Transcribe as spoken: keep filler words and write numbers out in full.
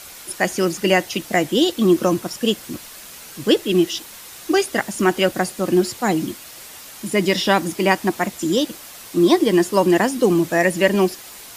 скосил взгляд чуть правее и негромко вскрикнул. Выпрямившись, быстро осмотрел просторную спальню. Задержав взгляд на портьере, медленно, словно раздумывая, развернулся